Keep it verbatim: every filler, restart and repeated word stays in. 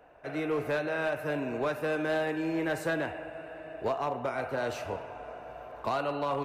يعدل ثلاثا وثمانين سنة وأربعة أشهر. قال الله